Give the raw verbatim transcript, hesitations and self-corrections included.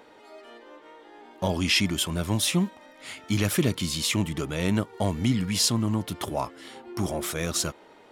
Enrichi de son invention, il a fait l'acquisition du domaine en mille huit cent quatre-vingt-treize pour en faire sa